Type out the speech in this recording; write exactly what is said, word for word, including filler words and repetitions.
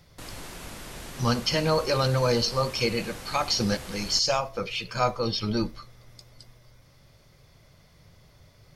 Monteno, Illinois is located approximately south of Chicago's Loop.